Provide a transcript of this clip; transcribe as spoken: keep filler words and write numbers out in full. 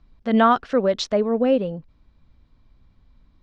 the knock for which they were waiting.